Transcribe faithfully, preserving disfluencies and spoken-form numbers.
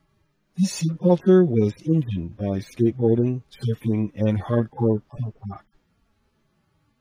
D C Culture was engined by skateboarding, surfing, and hardcore punk rock.